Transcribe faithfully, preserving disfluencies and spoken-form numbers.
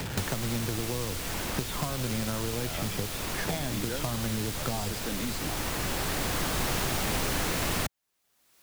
coming into the world, this harmony in our relationships, and this harmony with God.